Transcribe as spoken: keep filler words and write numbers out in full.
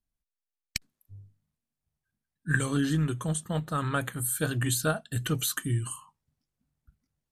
L'origine de Constantin Mac Fergusa est obscure.